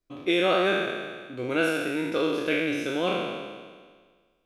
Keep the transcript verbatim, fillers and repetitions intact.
ايه رأيك بمناسبة ان انت قلت تاج من الثمار